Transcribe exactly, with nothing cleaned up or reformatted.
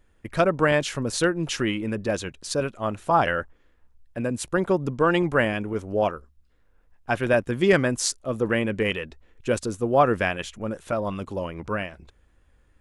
He cut a branch from a certain tree in the desert, set it on fire, and then sprinkled the burning brand with water. After that, the vehemence of the rain abated, just as the water vanished when it fell on the glowing brand.